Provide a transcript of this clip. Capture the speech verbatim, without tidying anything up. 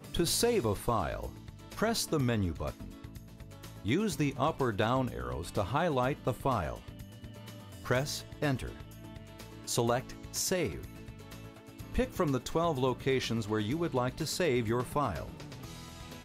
To save a file, press the menu button. Use the up or down arrows to highlight the file. Press Enter. Select Save. Pick from the twelve locations where you would like to save your file.